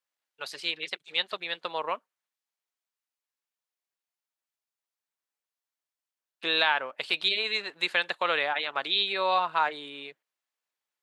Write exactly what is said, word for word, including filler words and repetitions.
No sé si le dicen pimiento, pimiento morrón. Claro, es que aquí hay di- diferentes colores. Hay amarillos, hay